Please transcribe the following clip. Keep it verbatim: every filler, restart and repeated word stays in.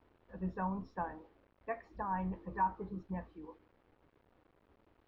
of his own son, Bechstein adopted his nephew.